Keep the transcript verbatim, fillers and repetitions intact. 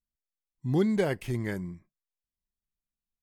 Munderkingen